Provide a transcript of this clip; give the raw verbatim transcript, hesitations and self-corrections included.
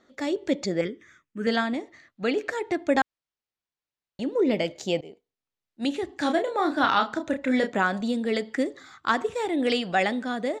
கைப்பற்றுதல் முதலான வெளிக்காட்டப்படாமையும் உள்ளடக்கியது. மிக கவனமாக ஆக்கப்பட்டுள்ள பிராந்தியங்களுக்கு அதிகாரங்களை வழங்காத